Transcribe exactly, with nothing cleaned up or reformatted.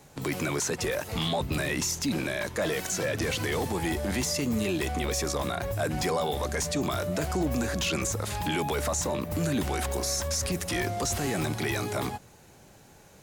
Быть на высоте. Модная и стильная коллекция одежды и обуви весенне-летнего сезона. От делового костюма до клубных джинсов. Любой фасон на любой вкус. Скидки постоянным клиентам.